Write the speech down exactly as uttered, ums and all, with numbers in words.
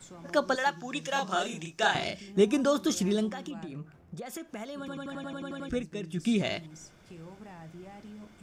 का पलड़ा पूरी तरह भारी दिखता है। लेकिन दोस्तों श्रीलंका की टीम जैसे पहले फिर कर चुकी है।